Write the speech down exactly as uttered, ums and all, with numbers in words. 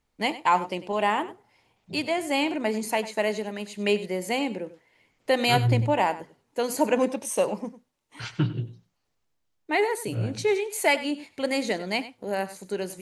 né? Alta temporada. E dezembro, mas a gente sai de férias geralmente meio de dezembro, também é alta Uhum. temporada. Então não sobra muita opção. Mas é assim, a É. gente, a gente segue planejando, né? As futuras